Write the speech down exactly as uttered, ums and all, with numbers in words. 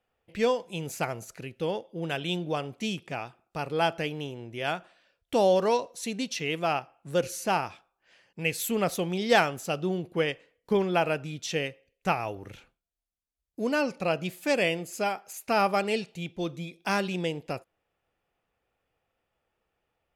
In sanscrito, una lingua antica parlata in India, toro si diceva Vrsa, nessuna somiglianza dunque con la radice taur. Un'altra differenza stava nel tipo di alimentazione.